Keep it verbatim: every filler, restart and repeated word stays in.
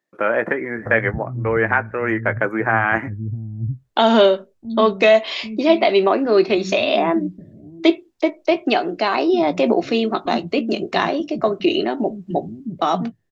Tớ lại thích xem cái bọn đôi Hattori cả Kazuha ấy. Ờ, ok. Chứ thấy tại vì mỗi người thì sẽ tiếp tiếp tiếp nhận cái cái bộ phim hoặc là tiếp nhận cái cái câu chuyện đó một một ở